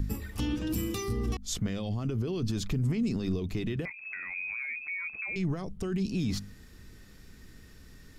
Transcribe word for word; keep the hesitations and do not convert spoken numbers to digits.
Smale Honda Village is conveniently located at Route thirty East.